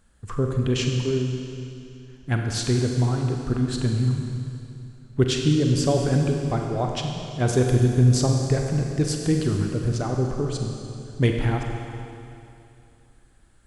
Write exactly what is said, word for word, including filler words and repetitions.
of her condition grew, and the state of mind it produced in him, which he himself ended by watching as if it had been some definite disfigurement of his outer person, may pass